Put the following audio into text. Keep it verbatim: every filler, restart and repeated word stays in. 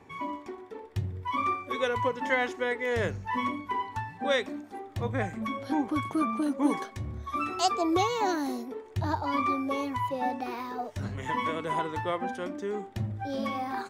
We gotta put the trash back in. Quick. Okay. Quick, quick, quick, quick, quick. And the man. Uh-oh, the man fell out. The man fell out of the garbage truck too? Yeah.